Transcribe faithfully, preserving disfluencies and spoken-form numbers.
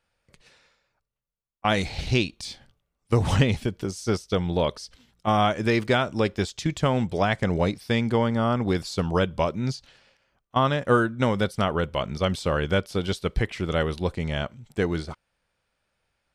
I hate the way that the system looks. Uh, they've got like this two-tone black and white thing going on with some red buttons on it. Or no, that's not red buttons. I'm sorry. That's uh, just a picture that I was looking at that was